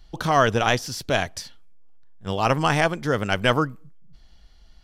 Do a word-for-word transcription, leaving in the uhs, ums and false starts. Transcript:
car that I suspect, and a lot of them I haven't driven. I've never